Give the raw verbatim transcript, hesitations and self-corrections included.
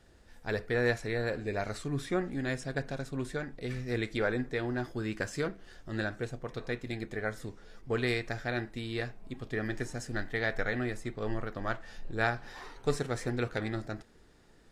a la espera de la salida de la resolución, y una vez salga esta resolución es el equivalente a una adjudicación donde la empresa PortoTight tiene que entregar sus boletas, garantías, y posteriormente se hace una entrega de terreno y así podemos retomar la conservación de los caminos tanto